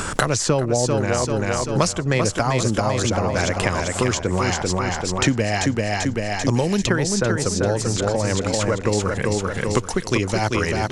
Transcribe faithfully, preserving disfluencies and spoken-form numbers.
Gotta sell Walden out. Must have made a thousand dollars out of that account. First and last and last. Too bad. Too bad. Too bad. A momentary sense of Walden's calamity swept over him, but quickly evaporated.